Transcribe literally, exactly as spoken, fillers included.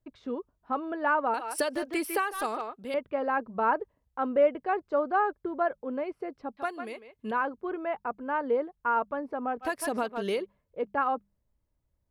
भिक्षु हम्मलावा सद्धतिस्सासँ भेंट कयलाक बाद अम्बेडकर चौदह अक्टूबर उन्नैस सए छप्पन मे नागपुरमे अपना लेल आ अपन समर्थकसभक लेल एकटा